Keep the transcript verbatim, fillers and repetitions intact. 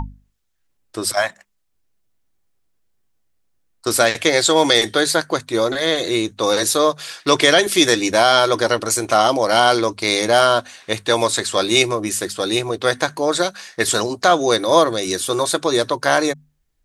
Tú sabes, tú sabes que en ese momento esas cuestiones y todo eso, lo que era infidelidad, lo que representaba moral, lo que era este homosexualismo, bisexualismo y todas estas cosas, eso era un tabú enorme y eso no se podía tocar.